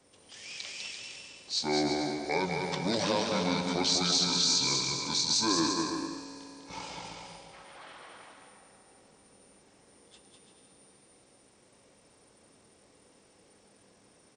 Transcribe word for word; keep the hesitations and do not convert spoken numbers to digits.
So I'm real happy with Prosthesis, and this is it.